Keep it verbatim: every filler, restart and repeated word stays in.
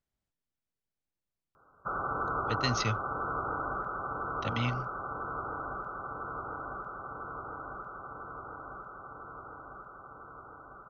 Competencia. También.